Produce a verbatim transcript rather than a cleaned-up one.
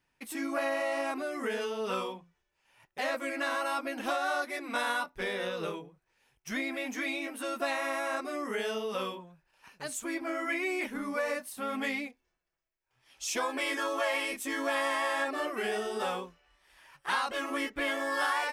To Amarillo, every night I've been hugging my pillow, dreaming dreams of Amarillo, and sweet Marie who waits for me. Show me the way to Amarillo, I've been weeping like